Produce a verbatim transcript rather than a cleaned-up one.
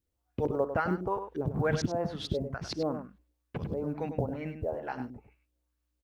Por lo tanto, la fuerza de sustentación posee un componente adelante.